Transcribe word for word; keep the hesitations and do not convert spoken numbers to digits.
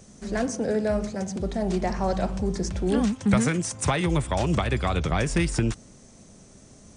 Pflanzenöle und Pflanzenbuttern, die der Haut auch Gutes tun. Das sind zwei junge Frauen, beide gerade dreißig, sind